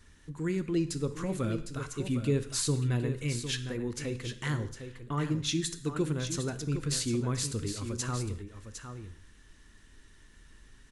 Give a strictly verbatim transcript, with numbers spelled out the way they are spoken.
Agreeably to the proverb that if you give some men an inch, they will take an ell, I induced the governor to let me pursue my study of Italian.